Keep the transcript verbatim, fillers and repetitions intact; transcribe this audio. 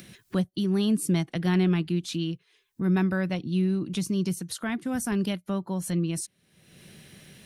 with Elaine Smith, A Gun in My Gucci. Remember that you just need to subscribe to us on Get Vocal. Send me a